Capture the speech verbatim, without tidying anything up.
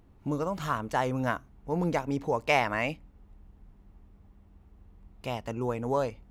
มึงก็ต้องถามใจมึงอะว่ามึงอยากมีผัวแก่ไหมแก่แต่รวยนะเว้ย